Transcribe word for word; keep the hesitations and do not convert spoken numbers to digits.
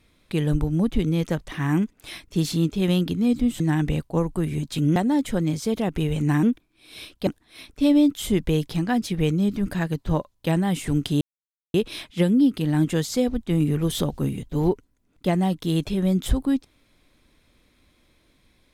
길럼부 무투 내덕탕 대신 태wen기 내둔수남배 골구유 진가나촌의 세라비웨낭 태wen 추배 경간지회 내둔카게토 갸나슌기 릉이기 랑조 세부든 유로 쏘고유도 갸나기 태wen 추구